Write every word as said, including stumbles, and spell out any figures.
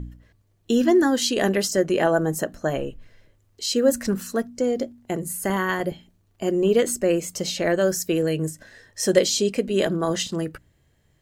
Even though she understood the elements at play, she was conflicted and sad and needed space to share those feelings so that she could be emotionally prepared.